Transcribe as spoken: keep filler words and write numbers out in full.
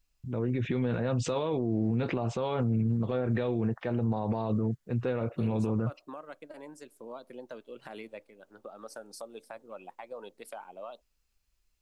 لو يجي في يوم من الايام سوا ونطلع سوا نغير جو ونتكلم مع بعض و... انت ايه رايك في الموضوع ده؟ نظبط مرة كده ننزل في وقت اللي انت بتقول عليه ده، كده نبقى مثلا نصلي الفجر ولا حاجة ونتفق على وقت